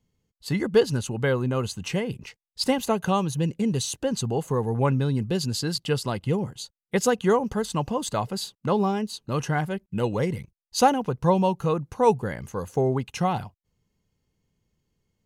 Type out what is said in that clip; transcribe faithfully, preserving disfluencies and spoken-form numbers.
so your business will barely notice the change. Stamps dot com has been indispensable for over one million businesses just like yours. It's like your own personal post office. No lines, no traffic, no waiting. Sign up with promo code PROGRAM for a four-week trial.